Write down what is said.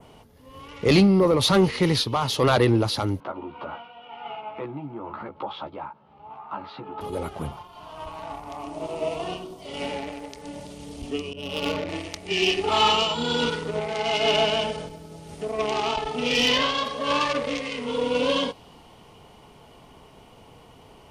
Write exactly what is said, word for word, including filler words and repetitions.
El himno de los ángeles va a sonar en la Santa Gruta. El niño reposa ya al centro de la cueva.